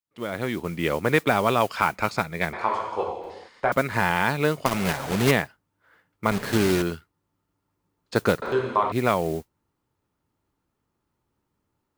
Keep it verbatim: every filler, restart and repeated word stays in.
เวลาที่เราอยู่คนเดียวไม่ได้แปลว่าเราขาดทักษะในการเข้าสังคมแต่ปัญหาเรื่องความเหงาเนี่ยมันคือจะเกิดขึ้นตอนที่เรา